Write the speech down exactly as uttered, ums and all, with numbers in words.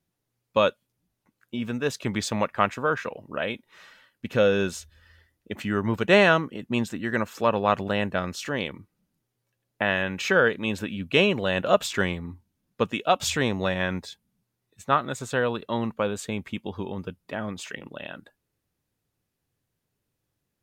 But even this can be somewhat controversial, right? Because if you remove a dam, it means that you're going to flood a lot of land downstream. And sure, it means that you gain land upstream, but the upstream land is not necessarily owned by the same people who own the downstream land.